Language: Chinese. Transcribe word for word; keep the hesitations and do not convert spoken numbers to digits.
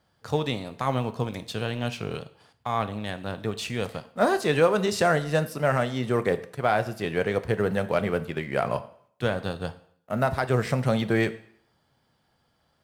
coding 大规模 coding 其实应该是二零年的六七月份。那它解决问题显而易见，字面上意义就是给 K 八 S 解决这个配置文件管理问题的语言喽。对对对，啊，那它就是生成一堆